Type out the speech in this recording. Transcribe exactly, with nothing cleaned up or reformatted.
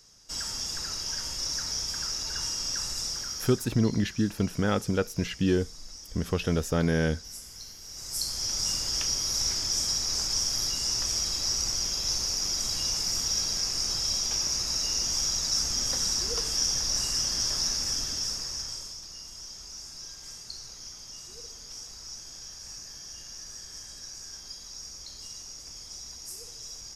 vierzig Minuten gespielt, fünf mehr als im letzten Spiel. Ich kann mir vorstellen, dass seine